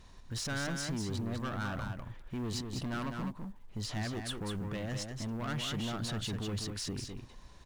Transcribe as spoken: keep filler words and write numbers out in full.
Besides, he was never idle. He was economical, his habits were the best, and why should not such a boy succeed?